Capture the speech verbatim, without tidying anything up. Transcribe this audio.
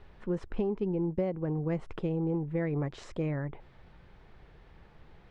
was painting in bed when West came in very much scared.